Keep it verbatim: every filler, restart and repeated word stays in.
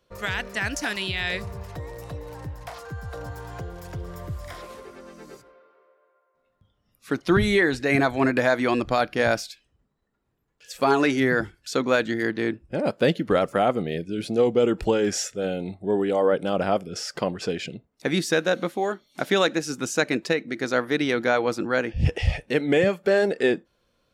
Brad D'Antonio. For three years, Dane, I've wanted to have you on the podcast. It's finally here. So glad you're here, dude. Yeah, thank you, Brad, for having me. There's no better place than where we are right now to have this conversation. Have you said that before? I feel like this is the second take because our video guy wasn't ready. It may have been. It